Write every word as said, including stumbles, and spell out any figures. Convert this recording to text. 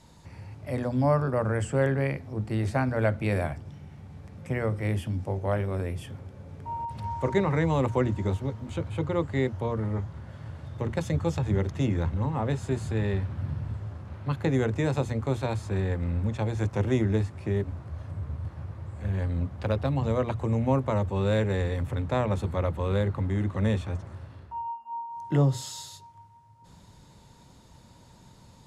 El humor lo resuelve utilizando la piedad. Creo que es un poco algo de eso. ¿Por qué nos reímos de los políticos? Yo, yo creo que por, porque hacen cosas divertidas, ¿no? A veces, eh, más que divertidas, hacen cosas eh, muchas veces terribles que eh, tratamos de verlas con humor para poder eh, enfrentarlas o para poder convivir con ellas. Los